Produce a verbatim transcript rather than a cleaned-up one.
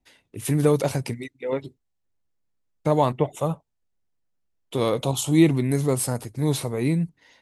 الفيلم دوت اخد كميه جوائز. طبعا تحفه. ت- تصوير بالنسبه لسنه اتنين وسبعين